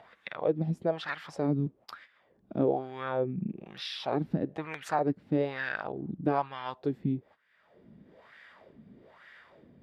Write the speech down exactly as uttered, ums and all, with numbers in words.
أوقات باحس إن أنا مش عارف أساعده، أو مش عارف أقدم له مساعدة كفاية أو دعم عاطفي.